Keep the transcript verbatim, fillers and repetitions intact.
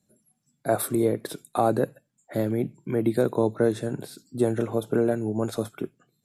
Affiliates are the Hamid Medical Corporation's General Hospital and Women's Hospital.